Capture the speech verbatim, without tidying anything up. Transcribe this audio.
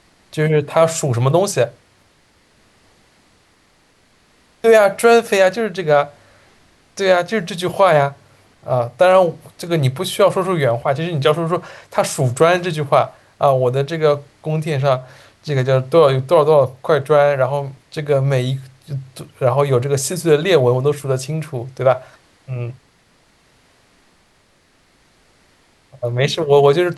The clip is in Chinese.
就是它属什么东西？对呀，专飞呀，就是这个，对呀，就是这句话呀。啊，当然这个你不需要说出原话，其实你只要说出它属砖这句话啊，我的这个宫殿上这个叫多少有多少多少块砖，然后这个每一然后有这个细碎的裂纹，我都数得清楚，对吧？嗯。呃，没事，我我就是